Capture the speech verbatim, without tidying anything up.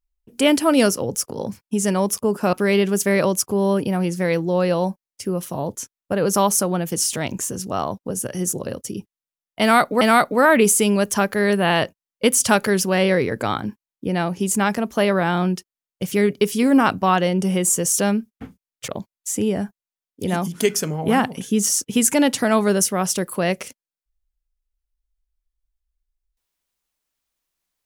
D'Antonio's old school. He's an old school coach. Braided was very old school. You know, he's very loyal to a fault. But it was also one of his strengths as well, was his loyalty. And, our, we're, and our, we're already seeing with Tucker that it's Tucker's way or you're gone. You know, he's not going to play around. If you're if you're not bought into his system, see ya. You know, he, he kicks them all yeah, out. Yeah, he's he's going to turn over this roster quick.